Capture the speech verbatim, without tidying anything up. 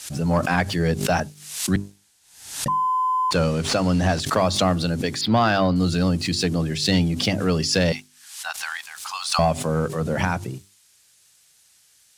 the more accurate that. So if someone has crossed arms and a big smile, and those are the only two signals you're seeing, you can't really say that they're either closed off or, or they're happy.